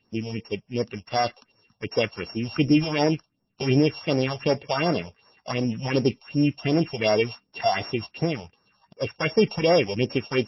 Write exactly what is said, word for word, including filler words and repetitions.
even to nip and tuck, et cetera. So you should do your own business financial planning. And one of the key tenets of that is cash is king, especially today when interest rates